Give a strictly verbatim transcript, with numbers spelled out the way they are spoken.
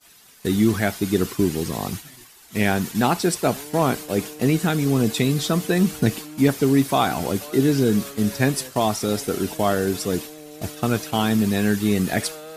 that you have to get approvals on. And not just up front, like anytime you want to change something, like you have to refile. Like it is an intense process that requires like a ton of time and energy and expertise